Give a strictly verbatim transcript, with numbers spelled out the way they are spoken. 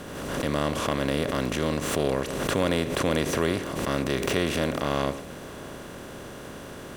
Imam Khamenei on June fourth, twenty twenty-three, on the occasion of